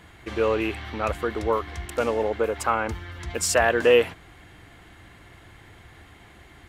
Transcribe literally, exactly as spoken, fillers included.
the ability. I'm not afraid to work, spend a little bit of time. It's Saturday.